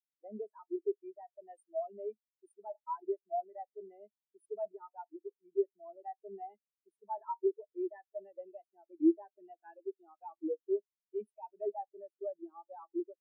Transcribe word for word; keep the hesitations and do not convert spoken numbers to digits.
then guys आप ये को टी टाइप करना है स्मॉल में, उसके बाद आरबी स्मॉल में टाइप करना है, उसके बाद यहाँ पे आप ये को ईडी स्मॉल में टाइप करना है, उसके बाद आप ये को ए टाइप करना है, देन गाइस यहाँ पे डी टाइप करना है, सारे कुछ यहाँ पे आप लोग को एक कैपिटल टाइप करना है, उसके बाद यहाँ पे आप लोग को